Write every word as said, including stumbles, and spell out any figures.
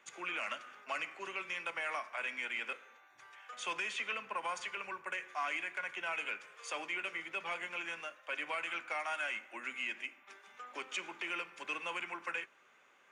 സ്കൂളിലാണ് മണിക്കൂറുകൾ നീണ്ട മേള അരങ്ങേറിയത്. സ്വദേശികളും പ്രവാസികളും ഉൾപ്പെടെ ആയിരക്കണക്കിന് ആളുകൾ സൗദിയുടെ വിവിധ ഭാഗങ്ങളിൽ നിന്ന് പരിപാടികൾ കാണാനായി ഒഴുകിയെത്തി. കൊച്ചുകുട്ടികളും മുതിർന്നവരും ഉൾപ്പെടെ